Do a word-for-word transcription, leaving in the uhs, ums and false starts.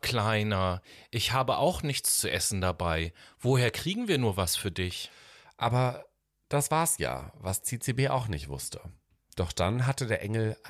Kleiner, ich habe auch nichts zu essen dabei. Woher kriegen wir nur was für dich? Aber das war's ja, was C C B auch nicht wusste. Doch dann hatte der Engel